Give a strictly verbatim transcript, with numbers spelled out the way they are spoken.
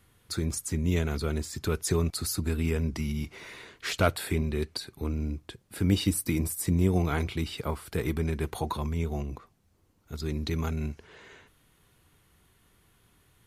zu inszenieren, also eine Situation zu suggerieren, die stattfindet. Und für mich ist die Inszenierung eigentlich auf der Ebene der Programmierung, also indem man